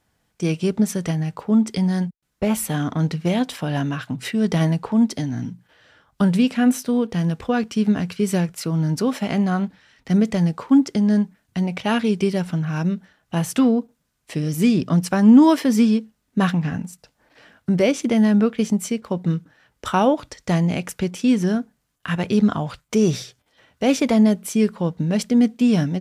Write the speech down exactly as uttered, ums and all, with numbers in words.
die Ergebnisse deiner KundInnen besser und wertvoller machen für deine KundInnen? Und wie kannst du deine proaktiven Akquiseaktionen so verändern, damit deine KundInnen eine klare Idee davon haben, was du für sie, und zwar nur für sie, machen kannst? Und welche deiner möglichen Zielgruppen braucht deine Expertise, aber eben auch dich? Welche deiner Zielgruppen möchte mit dir, mit